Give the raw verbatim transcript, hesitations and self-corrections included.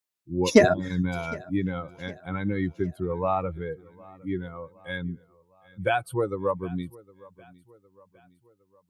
What, yeah. when, uh, yeah. you know, and, and I know you've been through a lot of it, you know, and that's where the rubber meets.